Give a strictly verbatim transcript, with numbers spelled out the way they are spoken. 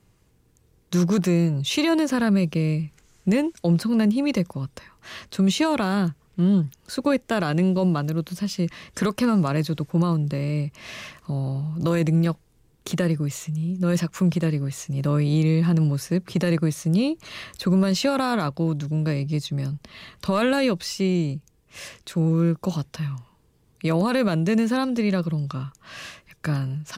누구든 쉬려는 사람에게는 엄청난 힘이 될 것 같아요. 좀 쉬어라. 음, 수고했다라는 것만으로도 사실 그렇게만 말해줘도 고마운데 어, 너의 능력 기다리고 있으니, 너의 작품 기다리고 있으니, 너의 일하는 모습 기다리고 있으니 조금만 쉬어라 라고 누군가 얘기해주면 더할 나위 없이 좋을 것 같아요. 영화를 만드는 사람들이라 그런가 약간